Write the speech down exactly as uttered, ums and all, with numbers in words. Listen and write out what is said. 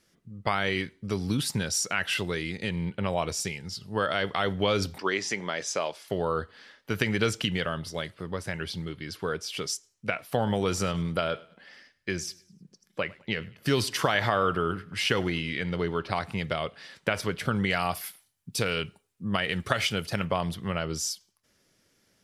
by the looseness actually in, in a lot of scenes where I, I was bracing myself for the thing that does keep me at arm's length with Wes Anderson movies, where it's just that formalism that is like, you know, feels try hard or showy in the way we're talking about. That's what turned me off to my impression of Tenenbaums when I was